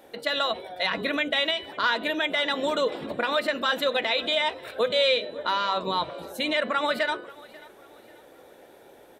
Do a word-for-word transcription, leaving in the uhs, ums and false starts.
చర్చల్లో అగ్రిమెంట్ అయినాయి. ఆ అగ్రిమెంట్ అయిన మూడు ప్రమోషన్ పాలసీ, ఒకటి ఐటీఐ, ఒకటి సీనియర్ ప్రమోషన్,